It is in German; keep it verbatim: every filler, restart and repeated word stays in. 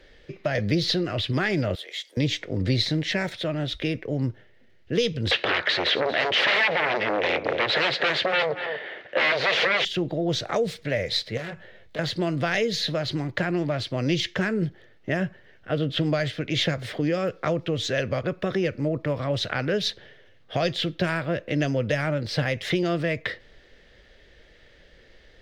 Bei Wissen aus meiner Sicht nicht um Wissenschaft, sondern es geht um Lebenspraxis, um Entfernung im Leben. Das heißt, dass man äh, sich nicht zu groß aufbläst, ja, dass man weiß, was man kann und was man nicht kann, ja. Also zum Beispiel, ich habe früher Autos selber repariert, Motor raus, alles. Heutzutage in der modernen Zeit Finger weg.